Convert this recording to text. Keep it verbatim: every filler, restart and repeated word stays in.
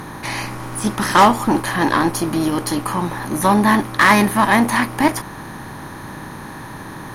Sie brauchen kein Antibiotikum, sondern einfach einen Tag Bett.